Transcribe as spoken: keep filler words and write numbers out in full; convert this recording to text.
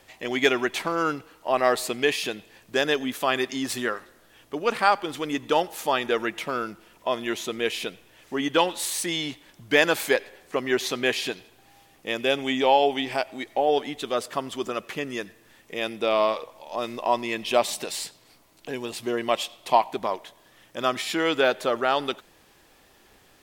and we get a return on our submission, then it, we find it easier. But what happens when you don't find a return on your submission, where you don't see benefit from your submission? And then we all, we, ha- we all of each of us comes with an opinion and uh, on, on the injustice. It was very much talked about. And I'm sure that around the